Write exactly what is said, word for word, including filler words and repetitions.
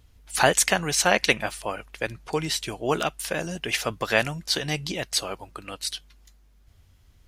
Falls kein Recycling erfolgt, werden Polystyrol-Abfälle durch Verbrennung zur Energieerzeugung genutzt.